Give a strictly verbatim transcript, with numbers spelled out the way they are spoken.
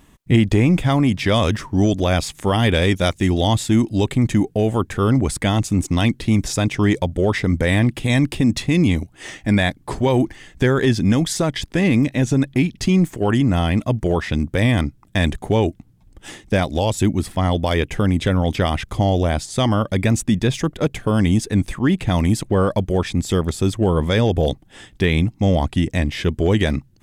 A Dane County judge ruled last Friday that the lawsuit looking to overturn Wisconsin's nineteenth century abortion ban can continue, and that, quote, there is no such thing as an eighteen forty-nine abortion ban, end quote. That lawsuit was filed by Attorney General Josh Kaul last summer against the district attorneys in three counties where abortion services were available: Dane, Milwaukee, and Sheboygan.